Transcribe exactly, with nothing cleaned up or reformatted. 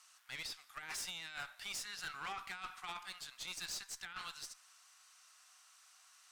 maybe some grassy uh, pieces and rock outcroppings, and Jesus sits down with his